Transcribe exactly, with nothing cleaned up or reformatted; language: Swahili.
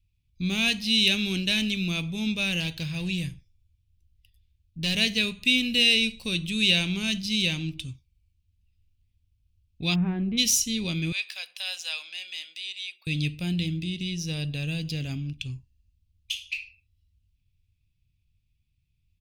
Maji yamo ndani mwa bomba la kahawia. Daraja upinde iko juu ya maji ya mto. Wahandisi wameweka taa za umeme mbili kwenye pande mbili za daraja la mto.